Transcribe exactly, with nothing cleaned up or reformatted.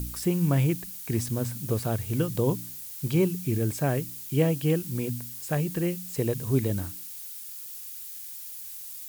ᱵᱚᱠᱥᱤᱝ ᱢᱟᱹᱦᱤᱛ ᱠᱨᱤᱥᱢᱟᱥ ᱫᱚᱥᱟᱨ ᱦᱤᱞᱳᱜ ᱫᱚ ᱜᱮᱞ ᱤᱨᱟᱹᱞ ᱥᱟᱭ ᱮᱭᱟᱭᱜᱮᱞ ᱢᱤᱛ ᱥᱟᱹᱦᱤᱛ ᱨᱮ ᱥᱮᱞᱮᱫ ᱦᱩᱭ ᱞᱮᱱᱟ ᱾